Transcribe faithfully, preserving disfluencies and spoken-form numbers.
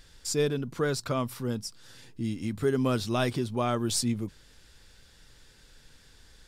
said in the press conference he, he pretty much liked his wide receiver.